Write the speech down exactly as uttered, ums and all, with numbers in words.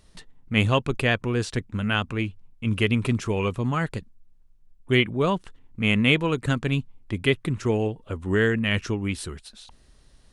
may help a capitalistic monopoly in getting control of a market. Great wealth may enable a company to get control of rare natural resources.